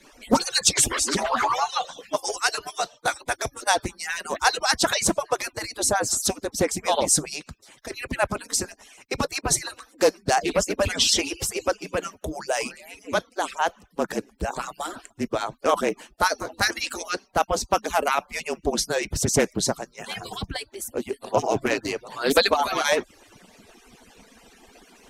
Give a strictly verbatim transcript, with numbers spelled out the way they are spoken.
Wala na chismis niya. Oo, alam mo, tanggap na natin yan. Alam mo, at saka isa pang maganda rito sa Sotep Sexy Meal this week, kanina pinapanood ko sila, iba't iba silang ganda, iba't iba ng shapes, iba't iba ng kulay, ba't lahat maganda? Tama? Diba? Okay. Tali ko at tapos pagharap yun yung post na ipaset mo sa kanya. Ay, mo up like this. Oo, pwede. Balik mo ka.